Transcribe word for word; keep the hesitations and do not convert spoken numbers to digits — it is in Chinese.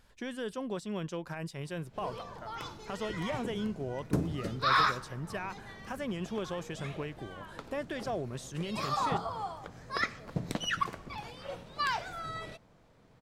就是这中国新闻周刊前一阵子报道的，他说一样在英国读研的这个陈家，他在年初的时候学成归国，但是对照我们十年前确。